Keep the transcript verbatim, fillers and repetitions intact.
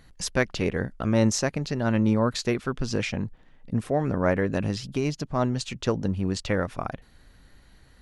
Spectator, a man second to none in New York State for position, informed the writer that as he gazed upon Mister Tilden he was terrified.